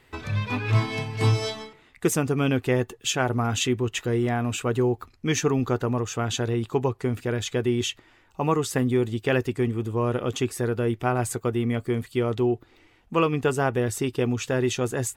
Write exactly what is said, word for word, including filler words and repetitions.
Köszöntöm Önöket, Sármási Bocskai János vagyok. Műsorunkat a marosvásárhelyi Kobak könyvkereskedés, a Marosszentgyörgyi Keleti Könyvudvar, a Csíkszeredai Pál Akadémia könyvkiadó, valamint az Ábel Székely Mustár és az